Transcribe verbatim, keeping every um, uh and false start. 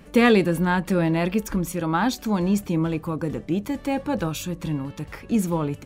Hteli da znate o energetskom siromaštvu, niste imali koga da pitate, pa došao je trenutak. Izvolite.